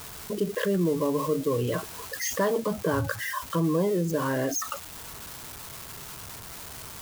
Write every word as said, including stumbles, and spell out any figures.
підтримував Годоя. Стань отак, а ми зараз.